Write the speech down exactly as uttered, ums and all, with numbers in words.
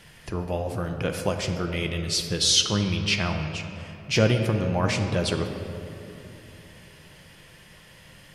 the revolver and deflection grenade in his fist, screaming challenge, jutting from the Martian desert with